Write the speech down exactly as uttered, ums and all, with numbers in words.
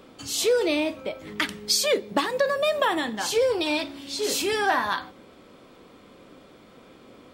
シュウねって。あ、シュウバンドのメンバーなんだ。シュウね。シュウは